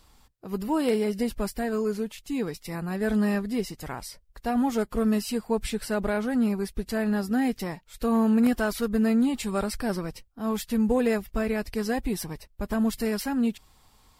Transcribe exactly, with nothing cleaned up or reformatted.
Вдвое я здесь поставил из учтивости, а, наверное, в десять раз. К тому же, кроме сих общих соображений, вы специально знаете, что мне-то особенно нечего рассказывать, а уж тем более в порядке записывать, потому что я сам ничего...